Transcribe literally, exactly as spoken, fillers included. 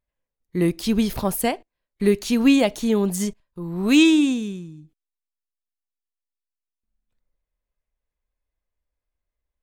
Le kiwi français, le kiwi à qui on dit « oui ».